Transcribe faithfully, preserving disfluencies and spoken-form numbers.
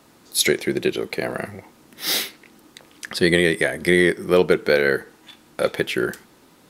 straight through the digital camera. So you're gonna get, yeah, gonna get a little bit better uh, picture